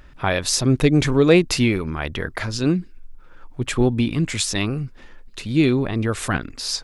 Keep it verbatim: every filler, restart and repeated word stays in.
I have something to relate to you, my dear cousin, which will be interesting to you and your friends.